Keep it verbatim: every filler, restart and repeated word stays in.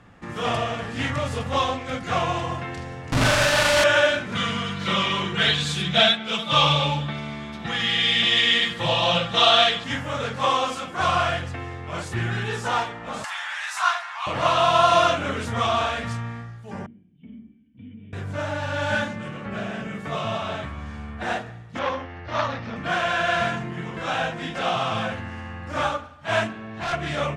The heroes of long ago, men who courageously met the foe. We fought like you for the cause of right. Our spirit is high, our spirit is high, our honor is bright. For you defend and a banner fly. At your call and command, we will gladly die. Proud and happy.